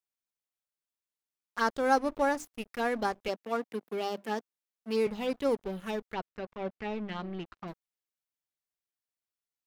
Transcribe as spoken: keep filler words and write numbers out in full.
আঁতৰাব পৰা ষ্টিকাৰ বা টেপৰ টুকুৰা এটাত নিৰ্ধাৰিত উপহাৰ প্ৰাপ্তকৰ্তাৰ নাম লিখক।